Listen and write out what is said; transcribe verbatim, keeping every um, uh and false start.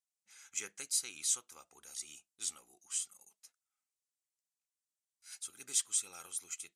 že teď se jí sotva podaří znovu usnout. Co kdyby zkusila rozluštit